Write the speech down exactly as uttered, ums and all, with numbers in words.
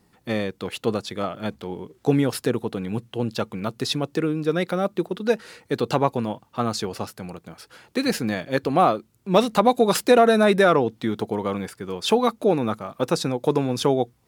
えー、と人たちが、えー、とゴミを捨てることに無頓着になってしまってるんじゃないかなということで、えー、とタバコの話をさせてもらってます。でですね、えー、とまあまずタバコが捨てられないであろうっていうところがあるんですけど、小学校の中、私の子供の小学